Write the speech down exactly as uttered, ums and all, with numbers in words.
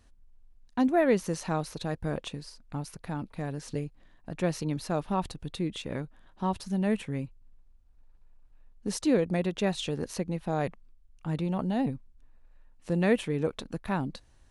"And where is this house that I purchase?" asked the Count carelessly, addressing himself half to Petruchio, half to the notary. The steward made a gesture that signified, "I do not know." The notary looked at the Count,